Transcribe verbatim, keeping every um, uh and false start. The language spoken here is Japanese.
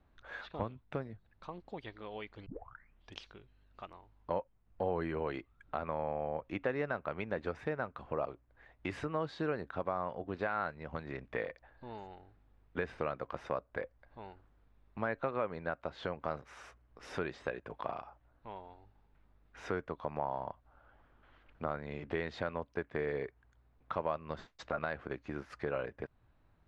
しかも、本当に。観光客が多い国って聞くかな。お、多い多い。あのーイタリアなんかみんな女性なんかほら、椅子の後ろにカバン置くじゃん、日本人って。うん。レストランとか座って。うん。前かがみになった瞬間、す、すりしたりとか、うん。それとかまあ、何、電車乗ってて、カバンの下ナイフで傷つけられて、